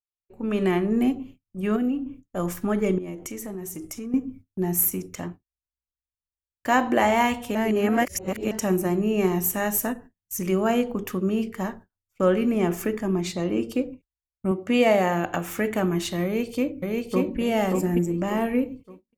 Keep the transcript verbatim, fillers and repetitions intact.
kumi na nne Juni elfu moja mia tisa na sitini na sita. Kabla yake neema ya Tanzania ya sasa ziliwahi kutumika florini ya Afrika Mashariki, rupia ya Afrika Mashariki, rupia ya Zanzibari,